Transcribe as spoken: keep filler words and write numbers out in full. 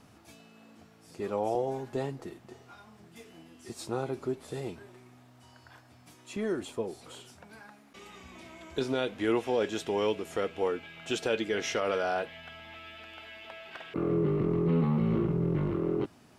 get all dented. It's not a good thing. Cheers, folks. Isn't that beautiful? I just oiled the fretboard. Just had to get a shot of that.